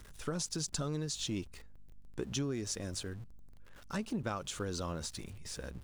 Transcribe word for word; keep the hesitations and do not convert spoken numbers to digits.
thrust his tongue in his cheek. But Julius answered. "I can vouch for his honesty," he said.